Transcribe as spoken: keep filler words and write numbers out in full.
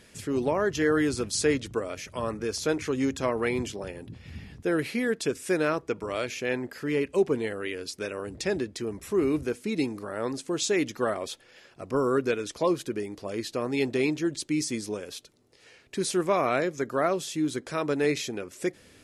through large areas of sagebrush on this central Utah rangeland. They're here to thin out the brush and create open areas that are intended to improve the feeding grounds for sage grouse, a bird that is close to being placed on the endangered species list. To survive, the grouse use a combination of thick